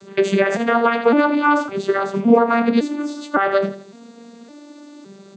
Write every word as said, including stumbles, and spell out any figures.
If she hasn't liked the video, make sure to support my videos and subscribe.